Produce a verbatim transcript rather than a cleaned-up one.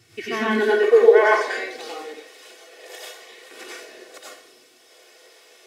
If you find another cool rock,